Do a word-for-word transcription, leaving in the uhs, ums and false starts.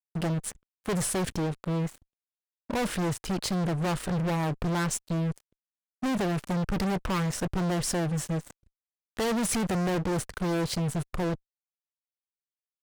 against for the safety of both. Orpheus teaching the rough and wild blast youth, neither of them putting a price upon their services. There we see the noblest creations of poetry.